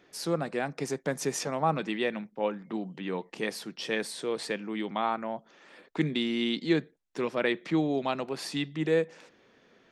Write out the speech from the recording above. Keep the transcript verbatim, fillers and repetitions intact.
Suona che anche se pensi che sia un umano ti viene un po' il dubbio: che è successo, se è lui umano. Quindi io te lo farei più umano possibile